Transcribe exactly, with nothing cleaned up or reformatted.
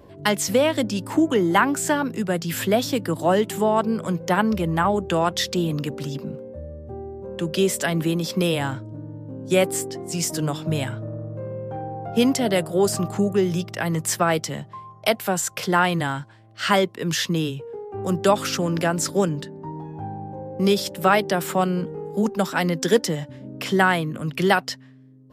als wäre die Kugel langsam über die Fläche gerollt worden und dann genau dort stehen geblieben. Du gehst ein wenig näher. Jetzt siehst du noch mehr. Hinter der großen Kugel liegt eine zweite, etwas kleiner, halb im Schnee und doch schon ganz rund. Nicht weit davon ruht noch eine dritte, klein und glatt,